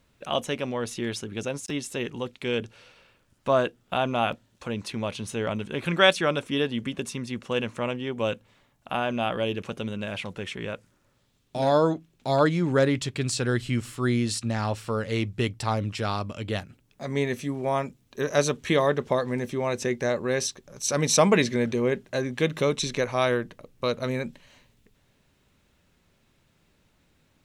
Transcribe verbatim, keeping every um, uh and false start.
I'll take them more seriously because N C State looked good, but I'm not putting too much into their undefeated. Congrats, you're undefeated. You beat the teams you played in front of you, but I'm not ready to put them in the national picture yet. Are Are you ready to consider Hugh Freeze now for a big-time job again? I mean, if you want, as a P R department, if you want to take that risk, I mean, somebody's going to do it. Good coaches get hired, but I mean,